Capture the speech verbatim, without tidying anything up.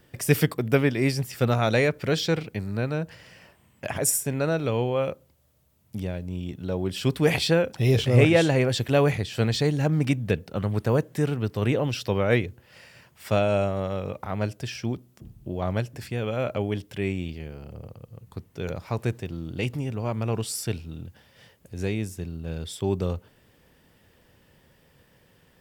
اكسفك قدام الايجنسي، فانا عليا بريشر ان انا حاسس ان انا اللي هو يعني لو الشوت وحشه هي, هي اللي هيبقى شكلها وحش، فانا شايل هم جدا، انا متوتر بطريقه مش طبيعيه. فعملت الشوت وعملت فيها بقى اول تري، كنت حاطط لقيتني اللي هو عمال ارص زي الصودا